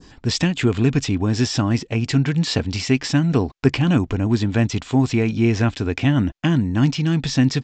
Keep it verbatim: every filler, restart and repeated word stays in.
The Statue of Liberty wears a size eight hundred seventy-six sandal. The can opener was invented forty-eight years after the can, and ninety-nine percent of